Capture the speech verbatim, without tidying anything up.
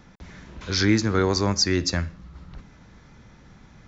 жизнь в розовом цвете